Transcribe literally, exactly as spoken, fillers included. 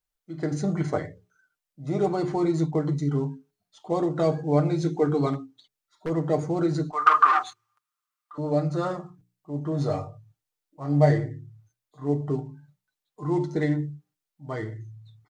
You can simplify. zero by four is equal to zero. Square root of one is equal to one. Square root of four is equal to two. two ones are, two twos are. one by root two. Root three by